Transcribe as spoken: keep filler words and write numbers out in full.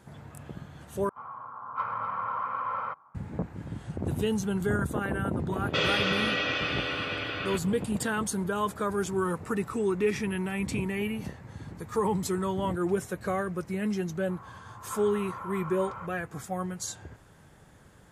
For the fin's been verified on the block by me. Those Mickey Thompson valve covers were a pretty cool addition in nineteen eighty. The chromes are no longer with the car, but the engine's been fully rebuilt by a Performance.